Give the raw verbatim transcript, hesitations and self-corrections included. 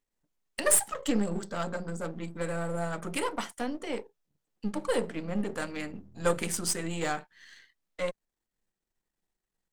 No sé por qué me gustaba tanto esa película, la verdad, porque era bastante, un poco deprimente también lo que sucedía.